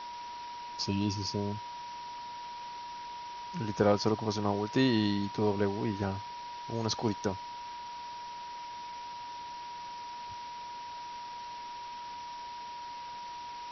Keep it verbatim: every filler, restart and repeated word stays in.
Sí, sí, sí. Literal, solo ocupas una ulti y tu W y ya. Un escudito.